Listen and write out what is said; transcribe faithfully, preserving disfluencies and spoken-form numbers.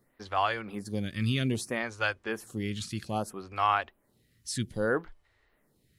his value, and he's gonna and he understands that this free agency class was not superb.